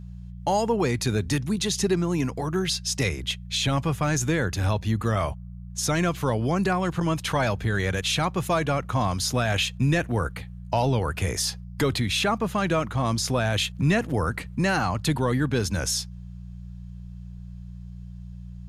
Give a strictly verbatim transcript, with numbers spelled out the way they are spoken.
all the way to the did we just hit a million orders stage. Shopify's there to help you grow. Sign up for a one dollar per month trial period at shopify.com slash network, all lowercase. Go to shopify.com slash network now to grow your business.